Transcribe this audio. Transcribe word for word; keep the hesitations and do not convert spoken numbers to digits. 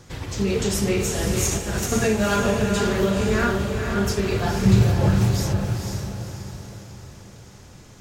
To me, it just made sense. That's something that I'm open to re-looking at once we get back into the workforce.